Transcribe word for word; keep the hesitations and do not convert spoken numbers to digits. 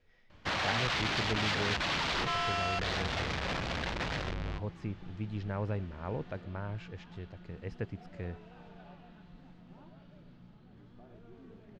Áno, feasibility work, hoci vidíš naozaj málo, tak máš ešte také estetické